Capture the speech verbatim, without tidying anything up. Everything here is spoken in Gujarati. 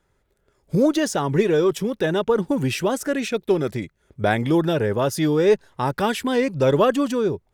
હું જે સાંભળી રહ્યો છું તેના પર હું વિશ્વાસ કરી શકતો નથી! બેંગ્લોરના રહેવાસીઓએ આકાશમાં એક દરવાજો જોયો!